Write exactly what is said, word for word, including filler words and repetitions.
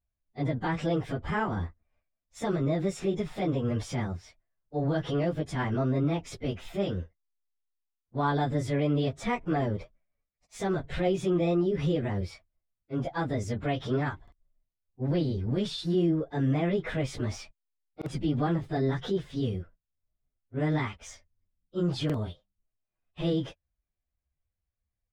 and are battling for power. Some are nervously defending themselves, or working overtime on the next big thing. While others are in the attack mode, some are praising their new heroes, and others are breaking up. We wish you a Merry Christmas, and to be one of the lucky few. Relax. Enjoy. Haig.